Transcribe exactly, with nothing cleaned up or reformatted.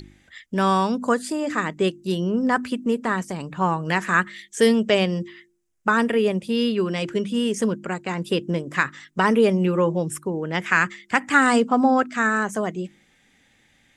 น้องโคชชี่ค่ะเด็กหญิงณภิษณิตาแสงทองนะคะซึ่งเป็นบ้านเรียนที่อยู่ในพื้นที่สมุทรปราการเขตหนึ่งค่ะบ้านเรียนยูโรโฮมสคูลนะคะทักทายพ่อโมดค่ะสวัสดี